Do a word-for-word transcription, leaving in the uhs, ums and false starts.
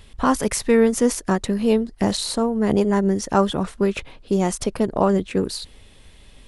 Past experiences are to him as so many lemons out of which he has taken all the juice.